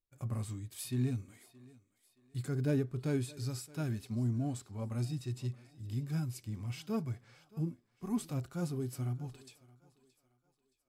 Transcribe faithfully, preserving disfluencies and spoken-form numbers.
образует Вселенную. И когда я пытаюсь заставить мой мозг вообразить эти гигантские масштабы, он просто отказывается работать.